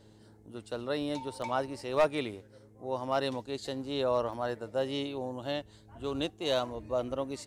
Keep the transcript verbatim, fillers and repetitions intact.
जो चल रही हैं, जो समाज की सेवा के लिए, वो हमारे मुकेश चंद जी और हमारे दादाजी उन हैं जो नित्य बंदरों की